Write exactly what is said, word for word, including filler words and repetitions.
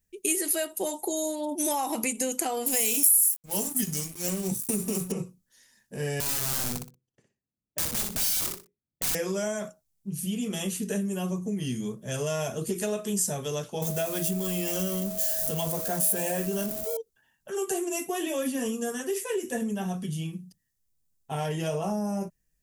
Isso foi um pouco mórbido, talvez. Mórbido? Não. É, ela vira e mexe e terminava comigo. Ela, o que que ela pensava? Ela acordava de manhã, tomava café, e ela, "Hum, eu não terminei com ele hoje ainda, né? Deixa ele terminar rapidinho. Aí ela,